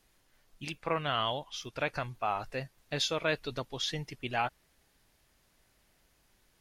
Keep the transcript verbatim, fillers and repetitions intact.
Il pronao, su tre campate, è sorretto da possenti pilastri